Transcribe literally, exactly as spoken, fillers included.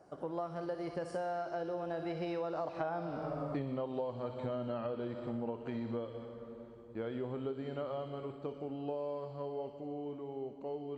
اتقوا الله الذي تساءلون به والأرحام إن الله كان عليكم رقيبا. يا أيها الذين آمنوا اتقوا الله وقولوا قولا